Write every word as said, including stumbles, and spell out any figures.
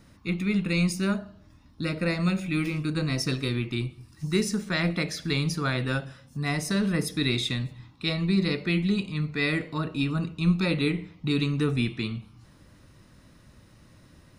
It will drain the lacrimal fluid into the nasal cavity. This fact explains why the nasal respiration can be rapidly impaired or even impeded during the weeping.